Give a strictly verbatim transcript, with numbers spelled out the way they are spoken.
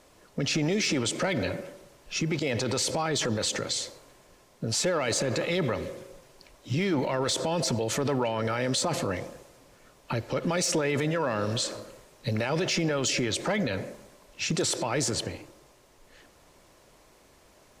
When she knew she was pregnant, she began to despise her mistress. Then Sarai said to Abram, "You are responsible for the wrong I am suffering. I put my slave in your arms, and now that she knows she is pregnant, she despises me."